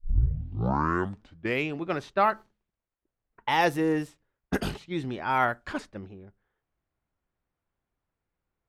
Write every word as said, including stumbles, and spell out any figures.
today, and we're going to start, as is, excuse me, our custom here,